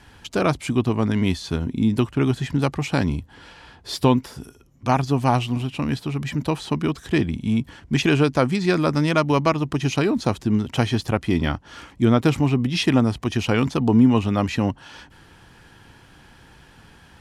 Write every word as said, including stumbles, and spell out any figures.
teraz przygotowane miejsce i do którego jesteśmy zaproszeni. Stąd bardzo ważną rzeczą jest to, żebyśmy to w sobie odkryli. I myślę, że ta wizja dla Daniela była bardzo pocieszająca w tym czasie strapienia. I ona też może być dzisiaj dla nas pocieszająca, bo mimo, że nam się